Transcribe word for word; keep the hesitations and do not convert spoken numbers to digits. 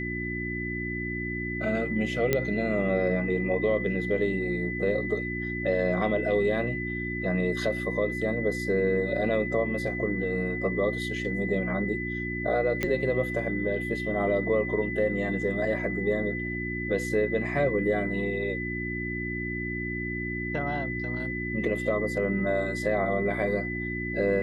انا مش هقول لك ان انا يعني الموضوع بالنسبه لي ضيق ضيق آه، عمل قوي يعني. يعني خف خالص يعني. بس آه، انا طبعا مسح كل آه، تطبيقات السوشيال ميديا من عندي. آه، لا كده كده بفتح ال- الفيس من على جوجل كروم تاني يعني زي ما اي حد بيعمل. بس آه، بنحاول يعني. تمام تمام. ممكن افتح مثلا آه، ساعه ولا حاجه.